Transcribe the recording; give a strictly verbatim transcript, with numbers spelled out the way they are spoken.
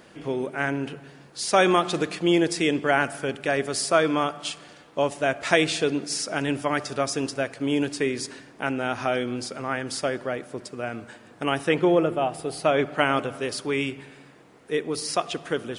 And so much of the community in Bradford gave us so much of their patience and invited us into their communities and their homes, and I am so grateful to them. And I think all of us are so proud of this. We, it was such a privilege